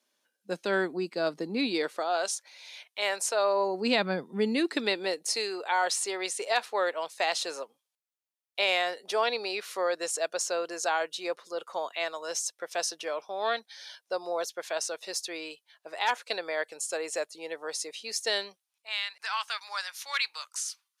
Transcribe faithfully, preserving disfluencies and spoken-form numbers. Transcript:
the third week of the new year for us. And so we have a renewed commitment to our series, The F Word, on fascism. And joining me for this episode is our geopolitical analyst, Professor Gerald Horne, the Moores Professor of History of African American Studies at the University of Houston, and the author of more than forty books